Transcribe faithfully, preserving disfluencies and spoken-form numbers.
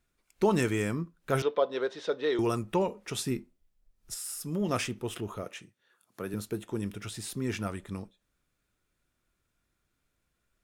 To neviem, každopádne veci sa dejú, len to, čo si smú naši poslucháči, a prejdem späť ku nim, to, čo si smieš navyknúť,